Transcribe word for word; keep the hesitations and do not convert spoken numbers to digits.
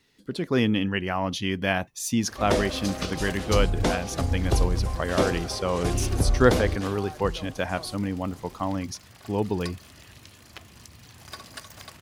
particularly in, in radiology, that sees collaboration for the greater good as something that's always a priority. So it's, it's terrific, and we're really fortunate to have so many wonderful colleagues globally.